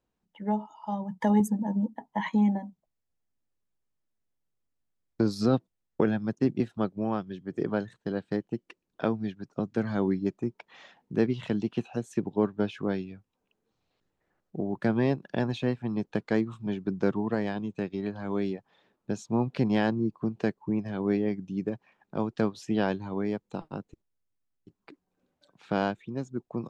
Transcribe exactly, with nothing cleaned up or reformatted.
الراحة والتوازن أبي- أحيانا. بالظبط. ولما تبقي في مجموعة مش بتقبل اختلافاتك أو مش بتقدر هويتك، ده بيخليكي تحسي بغربة شوية. وكمان أنا شايف إن التكيف مش بالضرورة يعني تغيير الهوية، بس ممكن يعني يكون تكوين هوية جديدة أو توسيع الهوية بتاعتك. ففي ناس بتكون